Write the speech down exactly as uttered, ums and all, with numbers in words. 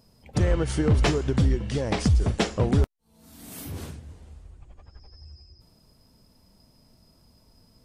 Damn, it feels good to be a gangster. A real